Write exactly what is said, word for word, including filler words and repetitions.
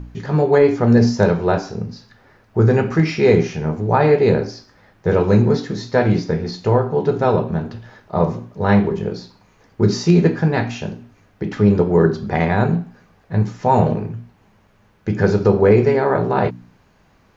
You come away from this set of lessons with an appreciation of why it is that a linguist who studies the historical development of languages would see the connection between the words ban and phone because of the way they are alike